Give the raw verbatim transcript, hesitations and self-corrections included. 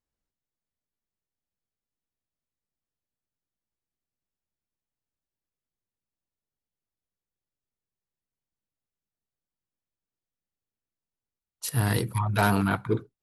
ใช่พอดังมาปุ๊บ